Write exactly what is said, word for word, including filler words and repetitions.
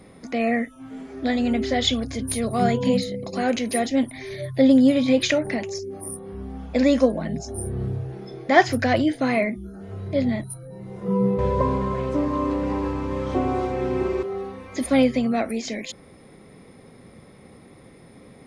there, letting an obsession with the Delali case cloud your judgment, letting you to take shortcuts. Illegal ones. That's what got you fired, isn't it? It's the funny thing about research.